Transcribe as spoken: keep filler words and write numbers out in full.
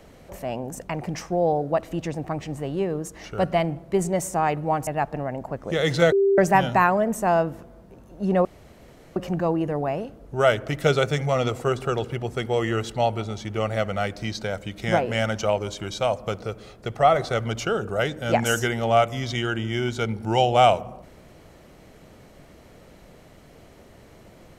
things and control what features and functions they use, sure. but then business side wants it up and running quickly. Yeah, exactly. There's that yeah. balance of, you know, it can go either way. Right, because I think one of the first hurdles, people think, well, you're a small business, you don't have an I T staff, you can't right. manage all this yourself. But the, the products have matured, right? And yes. they're getting a lot easier to use and roll out.